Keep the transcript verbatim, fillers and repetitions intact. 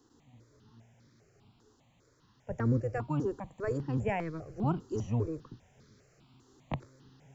Потому ты такой же, как твои хозяева, вор и жулик.